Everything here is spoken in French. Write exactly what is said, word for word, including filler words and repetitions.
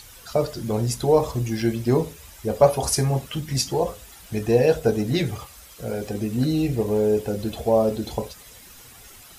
Craft, dans l'histoire du jeu vidéo, il n'y a pas forcément toute l'histoire, mais derrière, tu as des livres. Euh, tu as des livres, euh, tu as deux, trois, deux, trois